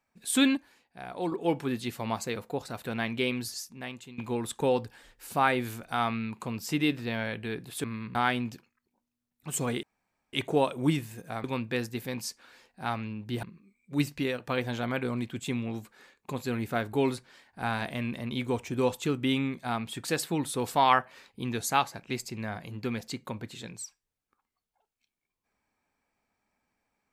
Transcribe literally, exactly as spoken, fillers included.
soon. Uh, all, all positive for Marseille, of course, after nine games, nineteen goals scored, five um, conceded, uh, the, the nine, sorry, equal with uh, second best defense um, behind, with Pierre, Paris Saint-Germain, the only two teams who've conceded only five goals, uh, and, and Igor Tudor still being um, successful so far in the South, at least in, uh, in domestic competitions.